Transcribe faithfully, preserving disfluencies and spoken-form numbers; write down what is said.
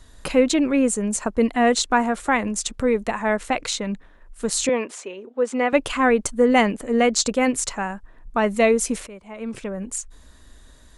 Cogent reasons have been urged by her friends to prove that her affection for Struensee was never carried to the length alleged against her by those who feared her influence.